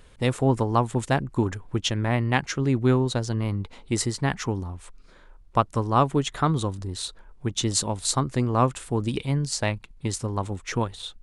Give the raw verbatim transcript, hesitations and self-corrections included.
Therefore the love of that good which a man naturally wills as an end is his natural love. But the love which comes of this, which is of something loved for the end's sake, is the love of choice.